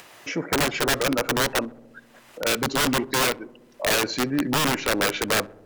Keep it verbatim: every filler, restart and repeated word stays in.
نشوف كمان شباب عندنا في الوطن بتغيروا القياده. يا سيدي قولوا ان شاء الله يا شباب